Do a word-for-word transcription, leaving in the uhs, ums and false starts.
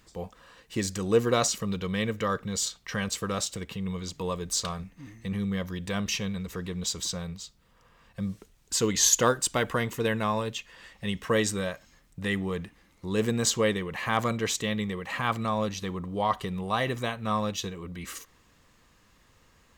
He has delivered us from the domain of darkness, transferred us to the kingdom of his beloved Son, mm-hmm. in whom we have redemption and the forgiveness of sins. And so he starts by praying for their knowledge, and he prays that they would live in this way, they would have understanding, they would have knowledge, they would walk in light of that knowledge, that it would be